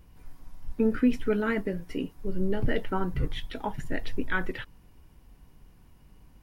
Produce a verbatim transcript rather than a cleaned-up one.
Increased reliability was another advantage to offset the added